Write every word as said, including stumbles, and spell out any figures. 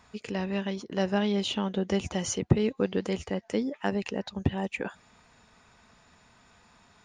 Avec la, vari la variation de delta Cp ou de delta T avec la température.